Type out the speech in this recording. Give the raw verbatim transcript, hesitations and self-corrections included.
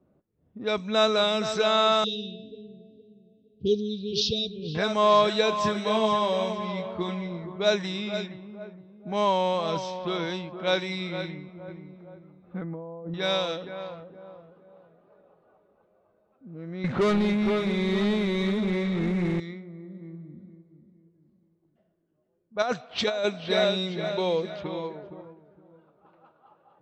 یا ابن الحسن که روز شب حمایت ما میکنی ولی ما از تو ای قریب حمایت نمیکنی. بد کردیم با تو